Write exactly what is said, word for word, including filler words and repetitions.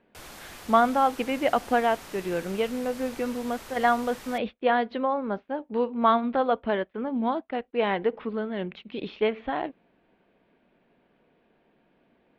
Mandal gibi bir aparat görüyorum. Yarın öbür gün bu masa lambasına ihtiyacım olmasa bu mandal aparatını muhakkak bir yerde kullanırım. Çünkü işlevsel.